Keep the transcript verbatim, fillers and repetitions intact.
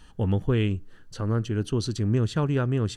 我们会常常觉得做事情没有效率啊，没有效